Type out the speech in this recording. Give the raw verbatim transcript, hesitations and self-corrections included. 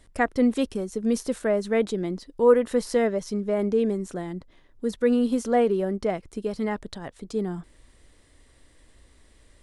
Captain Vickers of Mister Frere's regiment, ordered for service in Van Diemen's Land, was bringing his lady on deck to get an appetite for dinner.